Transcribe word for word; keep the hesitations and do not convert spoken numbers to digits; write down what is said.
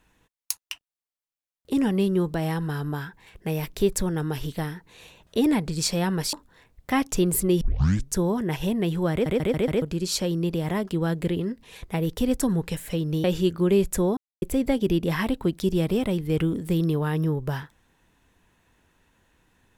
Ĩno nĩ nyũmba ya mama na yakĩtwo na mahiga. Ĩna ndirica ya macini. Curtains nĩ ihũrĩtwo na hena ihũa ndirica-inĩ rĩa rangi wa green na rĩkĩrĩtwo mũkebe-inĩ. Ihingũrĩtwo ĩteithagĩrĩria harĩ kũingĩria rĩera itheru thĩinĩ wa nyũmba.